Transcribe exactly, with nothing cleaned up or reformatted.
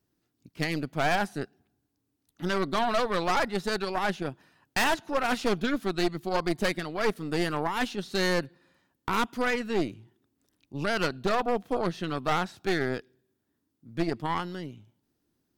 It came to pass that when they were going over, Elijah said to Elisha, ask what I shall do for thee before I be taken away from thee. And Elisha said, I pray thee, let a double portion of thy spirit be upon me.